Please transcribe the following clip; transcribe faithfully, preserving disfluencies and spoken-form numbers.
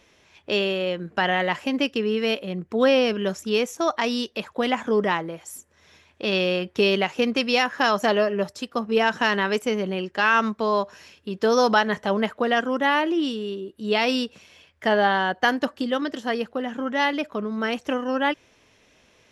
Eh, para la gente que vive en pueblos y eso, hay escuelas rurales. Eh, que la gente viaja, o sea, lo- los chicos viajan a veces en el campo y todo, van hasta una escuela rural y, y hay cada tantos kilómetros hay escuelas rurales con un maestro rural